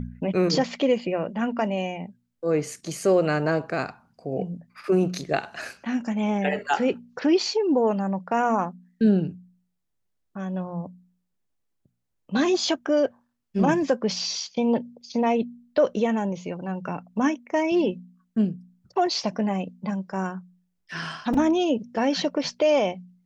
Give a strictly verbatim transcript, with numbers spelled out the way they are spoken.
めっちゃ好きですよ。なんかね、すごい好きそうな、なんか、こうん、う、雰囲気がなんかね、食い、あれた。食いしん坊なのか、うん。あの、毎食うん。満足しな、しないと嫌なんですよ。なんか、毎回うん。損したくない。なんか、たあまに外あ、はい。食して、